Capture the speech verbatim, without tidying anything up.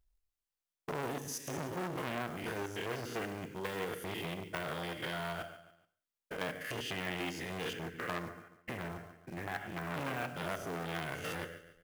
Well, it's, it's important to point out because there is a certain layer of thinking uh, like uh, that Christianity is English from, you know, not, not yeah. absolutely not, right?